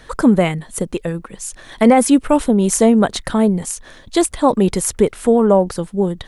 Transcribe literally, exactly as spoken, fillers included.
Welcome then, said the ogress, and as you proffer me so much kindness, just help me to split four logs of wood.